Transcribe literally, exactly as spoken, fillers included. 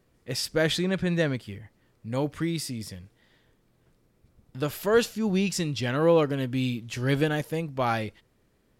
especially in a pandemic year, no preseason. The first few weeks in general are going to be driven, I think, by